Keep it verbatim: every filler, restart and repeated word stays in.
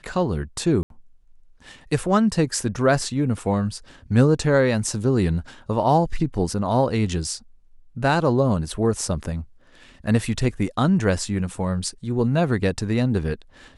colored too. If one takes the dress uniforms, military and civilian, of all peoples and all ages, that alone is worth something. And if you take the undress uniforms, you will never get to the end of it,